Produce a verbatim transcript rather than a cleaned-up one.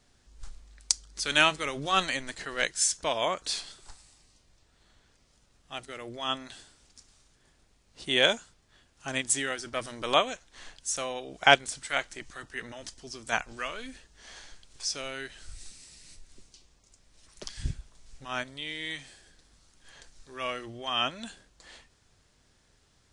So now I've got a one in the correct spot. I've got a one here. I need zeros above and below it. So I'll add and subtract the appropriate multiples of that row. So my new row one